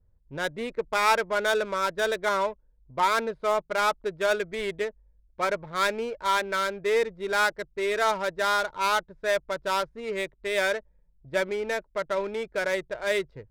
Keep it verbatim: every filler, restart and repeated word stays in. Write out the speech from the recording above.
नदीक पार बनल माजलगाँव बान्हसँ प्राप्त जल बीड, परभानी आ नान्देड़ जिलाक तेरह हजार आठ सय पचासी हेक्टेयर जमीनक पटौनी करैत अछि।